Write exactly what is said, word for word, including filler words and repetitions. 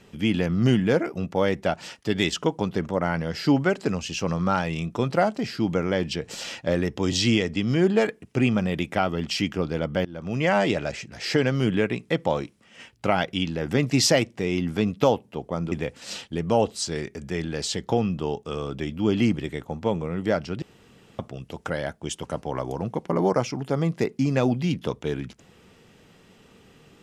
Wilhelm Müller, un poeta tedesco contemporaneo a Schubert, non si sono mai incontrati. Schubert legge eh, le poesie di Müller, prima ne ricava il ciclo della Bella Mugnaia, la, la Schöne Müllerin, e poi tra il ventisette e il ventotto, quando vide le bozze del secondo eh, dei due libri che compongono il viaggio di appunto crea questo capolavoro, un capolavoro assolutamente inaudito per il